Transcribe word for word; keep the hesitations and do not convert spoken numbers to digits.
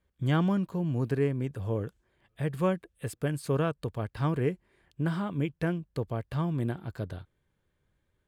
ᱧᱟᱢᱟᱱ ᱠᱚ ᱢᱩᱫᱽᱨᱮ ᱢᱤᱫᱦᱚᱲ, ᱮᱰᱣᱟᱨᱰ ᱥᱯᱮᱱᱥᱚᱨᱟᱜ ᱛᱚᱯᱟ ᱴᱷᱟᱣ ᱨᱮ ᱱᱟᱦᱟᱜ ᱢᱤᱫᱴᱟᱝ ᱛᱚᱯᱟ ᱴᱷᱟᱣ ᱢᱮᱱᱟᱜ ᱟᱠᱟᱫᱟ ᱾